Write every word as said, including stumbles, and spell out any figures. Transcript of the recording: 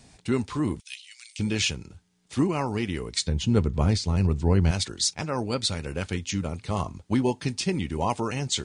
to improve the human condition through our radio extension of Advice Line with Roy Masters and our website at F H U dot com. We will continue to offer answers